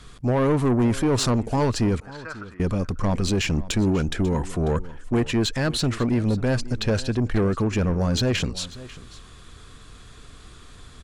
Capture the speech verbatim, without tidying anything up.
Moreover, we feel some quality of necessity about the proposition two and two oh four, which is absent from even the best attested empirical generalizations.